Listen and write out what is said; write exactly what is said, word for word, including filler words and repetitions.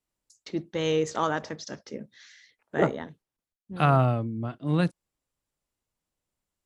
toothpaste, all that type of stuff too. But yeah. Um, let's